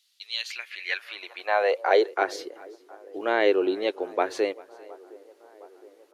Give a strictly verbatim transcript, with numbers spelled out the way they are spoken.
Aerolínea es la filial filipina de AirAsia, una aerolínea con base en